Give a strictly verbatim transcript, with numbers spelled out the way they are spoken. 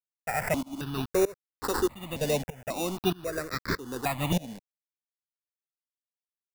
aasahan na ito sa susunod na dalawang taon kung walang aksyon na gagawin.